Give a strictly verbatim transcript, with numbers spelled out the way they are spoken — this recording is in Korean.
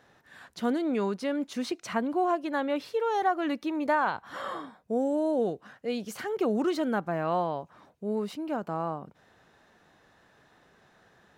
저는 요즘 주식 잔고 확인하며 희로애락을 느낍니다. 오, 이게 산 게 오르셨나 봐요. 오, 신기하다.